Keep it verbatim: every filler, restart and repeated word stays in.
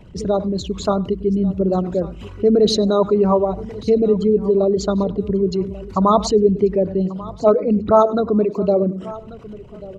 इस रात में सुख शांति की नींद प्रदान कर। हे मेरे सेनाओं के यहोवा, हे मेरे जीवित जलाली सामर्थ्य प्रभु जी, हम आपसे विनती करते हैं और इन प्रार्थना को मेरे खुदावन